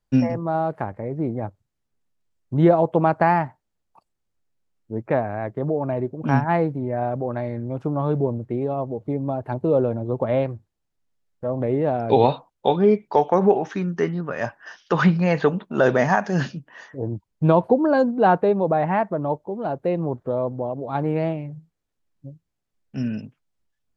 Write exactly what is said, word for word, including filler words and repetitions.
Ừ. Xem ờ, cả cái gì nhỉ, Nier Automata, với cả cái bộ này thì cũng khá Ừ. hay. Thì ờ, bộ này nói chung nó hơi buồn một tí, ờ, bộ phim ờ, Tháng Tư là lời nói dối của em. Cái ông đấy là kiểu Ủa, có cái có có bộ phim tên như vậy à? Tôi nghe giống lời bài hát hơn. ừ, nó cũng là là tên một bài hát, và nó cũng là tên một ờ, bộ, bộ anime. Ừ.